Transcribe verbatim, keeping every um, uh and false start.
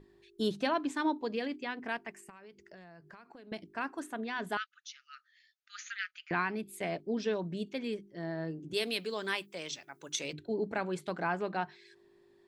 I htjela bih samo podijeliti jedan kratak savjet kako, je, kako sam ja započela postavljati granice užoj obitelji gdje mi je bilo najteže na početku, upravo iz tog razloga